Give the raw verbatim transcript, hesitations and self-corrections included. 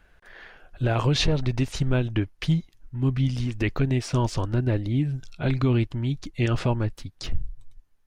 La recherche des décimales de π mobilise des connaissances en analyse, algorithmique et informatique.